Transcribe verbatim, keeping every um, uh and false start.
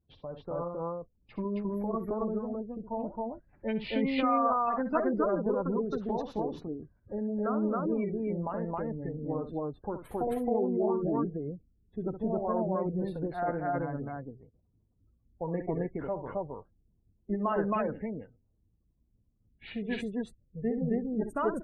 Just like, uh, two, four girls, as you call it. And she, and she uh, I can tell you that I've looked at these closely, and none of these, in my opinion, was, was portfolio-worthy to the point where I would make this ad in a magazine, or make, or make it a cover. cover. In my, in my opinion. She just, she just didn't, didn't it's not, it's